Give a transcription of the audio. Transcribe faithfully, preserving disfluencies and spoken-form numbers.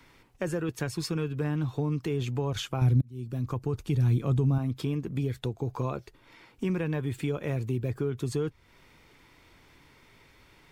ezerötszázhuszonötben Hont és Bars vármegyékben kapott királyi adományként birtokokat. Imre nevű fia Erdélybe költözött,